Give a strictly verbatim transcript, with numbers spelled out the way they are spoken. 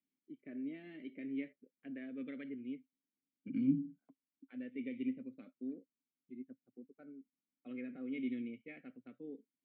Ikannya ikan hias ada beberapa jenis. Mm-hmm. Ada tiga jenis sapu-sapu. Jadi sapu-sapu itu kan kalau kita tahunya di Indonesia sapu-sapu